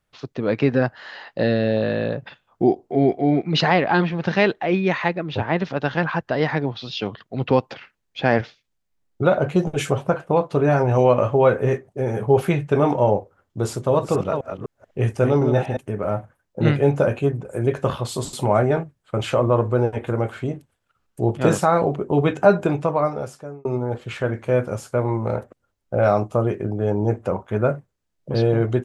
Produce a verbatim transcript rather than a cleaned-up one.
المفروض تبقى كده. آه و- و- ومش عارف، انا مش متخيل اي حاجه، مش عارف اتخيل حتى اي حاجه بخصوص الشغل، ومتوتر مش عارف. لا اكيد مش محتاج توتر، يعني هو هو إيه- إيه، هو فيه اهتمام اه، بس توتر لا. اهتمام من ناحيه ايه بقى؟ انك امم. انت اكيد ليك تخصص معين، فان شاء الله ربنا يكرمك فيه، يا رب. وبتسعى وب- وبتقدم طبعا اسكان في شركات اسكان، آه، عن طريق النت او كده. آه، مظبوط.